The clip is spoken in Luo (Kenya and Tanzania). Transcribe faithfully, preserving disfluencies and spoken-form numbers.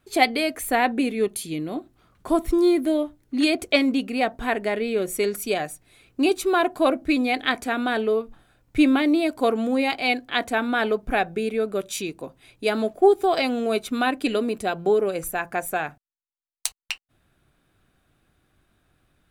Tich adek saa abiriyo otieno, koth nyidho, liet en digri apar gariyo Celsius. Ng'ich mar kor piny en atamalo, pi manie kor muya en atamalo prabiriyo gochiko. Yamo kutho e ng'wech mar kilomita aboro e saa ka saa.